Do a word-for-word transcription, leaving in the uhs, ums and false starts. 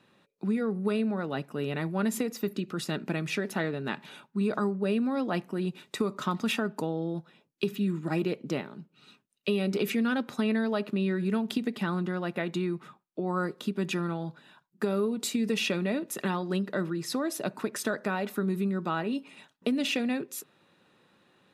we are way more likely, and I want to say it's fifty percent, but I'm sure it's higher than that. We are way more likely to accomplish our goal if you write it down. And if you're not a planner like me, or you don't keep a calendar like I do, or keep a journal, go to the show notes and I'll link a resource, a quick start guide for moving your body in the show notes.